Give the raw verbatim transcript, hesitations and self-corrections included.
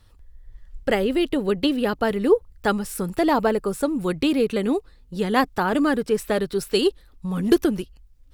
Private వడ్డీ వ్యాపారులు తమ సొంత లాభాల కోసం వడ్డీ రేట్లను ఎలా తారుమారు చేస్తారో చూస్తే మండుతుంది.